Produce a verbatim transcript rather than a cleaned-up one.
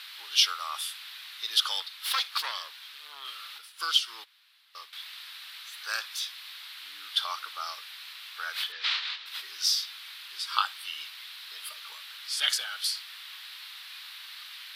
with the shirt off. It is called Fight Club. Mm. The first rule of that you talk about Brad Pitt is his hot V in Fight Club. Sex abs.